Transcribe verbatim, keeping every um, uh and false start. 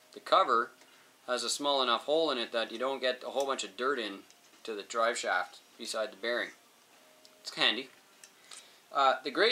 the cover has a small enough hole in it that you don't get a whole bunch of dirt in to the drive shaft beside the bearing. It's handy. Uh, the great